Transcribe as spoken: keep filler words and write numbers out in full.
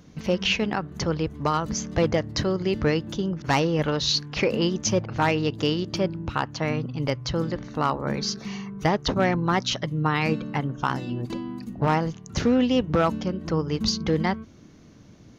Infection of tulip bulbs by the tulip breaking virus created variegated pattern in the tulip flowers that were much admired and valued. While truly broken tulips do not